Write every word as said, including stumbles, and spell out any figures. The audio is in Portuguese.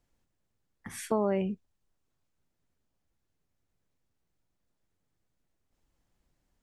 Foi.